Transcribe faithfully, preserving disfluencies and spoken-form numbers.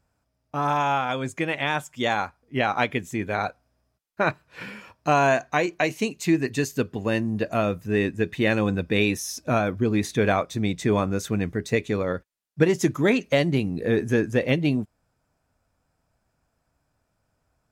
Ah, uh, I was going to ask. Yeah, yeah, I could see that. uh, I, I think, too, that just the blend of the, the piano and the bass uh, really stood out to me, too, on this one in particular. But it's a great ending. Uh, the, the ending